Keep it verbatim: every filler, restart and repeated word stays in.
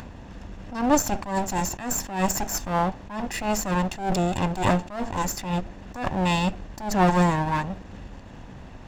Number sequence is S five six four one three seven two D and date of birth is twenty-third May two thousand one.